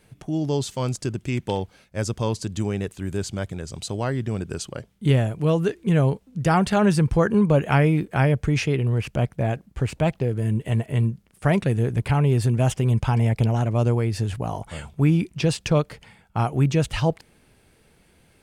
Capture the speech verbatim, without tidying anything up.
pool those funds to the people as opposed to doing it through this mechanism. So why are you doing it this way? Yeah, well, the, you know, downtown is important, but I, I appreciate and respect that perspective. And, and, and frankly, the, the county is investing in Pontiac in a lot of other ways as well. Right. We just took, uh, we just helped